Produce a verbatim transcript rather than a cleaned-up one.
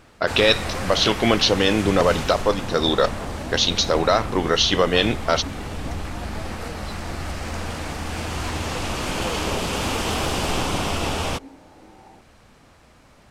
Aquest va ser el començament d'una veritable dictadura, que s'instaurà progressivament a